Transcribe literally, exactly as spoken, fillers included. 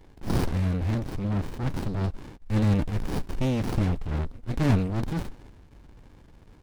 and hence more flexible than an X P sampler. Again, we're just